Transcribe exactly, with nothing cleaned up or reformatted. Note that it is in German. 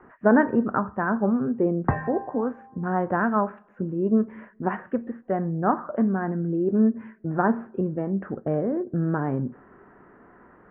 sondern eben auch darum, den Fokus mal darauf zu legen, was gibt es denn noch in meinem Leben, was eventuell mein